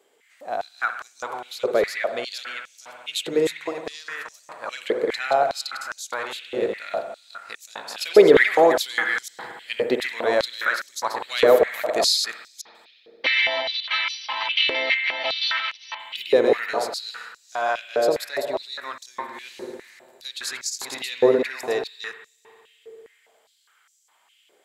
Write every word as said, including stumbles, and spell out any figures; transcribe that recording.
Uh, so basically, I made instruments, electric guitar, straight in, uh, headphones. So when you record through a digital audio, it's like a gel like this. Studio monitors. Uh, at some stage you'll move on to purchasing studio monitors.